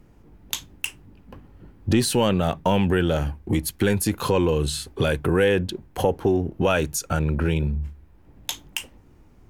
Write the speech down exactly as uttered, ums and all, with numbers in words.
This one na umbrella with plenty colors like red, purple, white and green.